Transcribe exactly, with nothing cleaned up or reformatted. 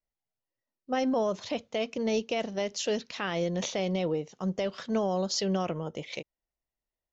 Mae modd rhedeg neu gerdded trwy'r cae yn y lle newydd, ond dewch nôl os yw'n ormod i chi.